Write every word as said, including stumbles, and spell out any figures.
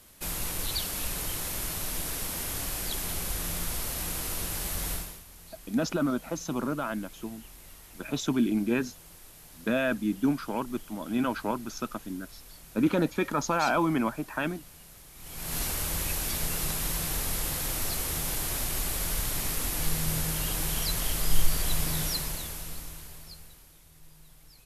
الناس لما بتحس بالرضا عن نفسهم بيحسوا بالانجاز، ده بيديهم شعور بالطمأنينة وشعور بالثقة في النفس. فدي كانت فكرة صايعة قوي من وحيد حامد.